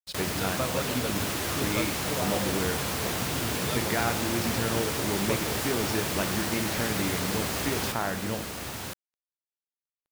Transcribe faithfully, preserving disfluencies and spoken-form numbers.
Space time, but even create a moment where the God who is eternal will make it feel as if like you're in eternity and you don't feel tired, you don't